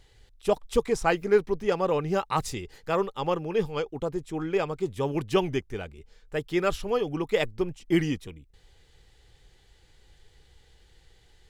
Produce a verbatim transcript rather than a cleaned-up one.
চকচকে সাইকেলের প্রতি আমার অনীহা আছে কারণ আমার মনে হয় ওটাতে চড়লে আমাকে জবরজং দেখতে লাগে, তাই কেনার সময় ওগুলোকে একদম এড়িয়ে চলি।